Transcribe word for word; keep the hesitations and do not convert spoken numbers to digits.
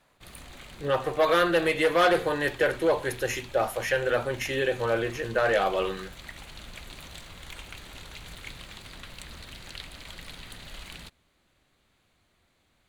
Una propaganda medievale connette Artù a questa città, facendola coincidere con la leggendaria Avalon.